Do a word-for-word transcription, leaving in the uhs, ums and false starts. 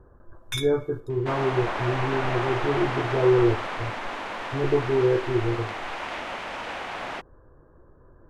Gwiazdy pływały jak linie na wodzie i drgały lekko. Niebo było jak jezioro.